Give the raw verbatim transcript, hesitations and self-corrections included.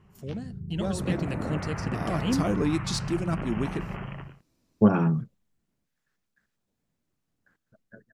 format? You're not well, respecting yeah. the context of the oh, game? Totally. You're just giving up your wicket. Wow.